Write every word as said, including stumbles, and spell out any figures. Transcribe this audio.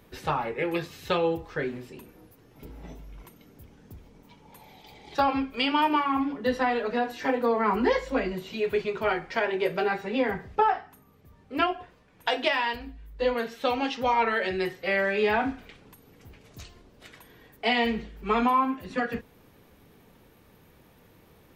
side. It was so crazy. So me and my mom decided, okay, let's try to go around this way to see if we can try to get Vanessa here. But nope. Again, there was so much water in this area. And my mom started to